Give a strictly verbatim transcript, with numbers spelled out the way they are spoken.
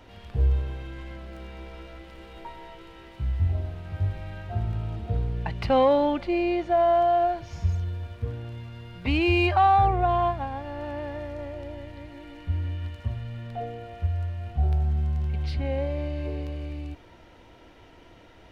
I told Jesus, be all right. He changed.